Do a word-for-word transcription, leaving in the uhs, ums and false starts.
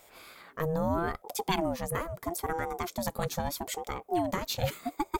Но теперь мы уже знаем к концу романа, да, что закончилось, в общем-то, неудачей.